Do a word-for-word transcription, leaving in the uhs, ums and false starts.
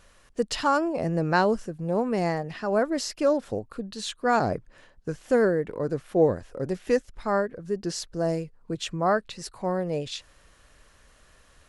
The tongue and the mouth of no man, however skilful, could describe the third or the fourth or the fifth part of the display which marked his coronation.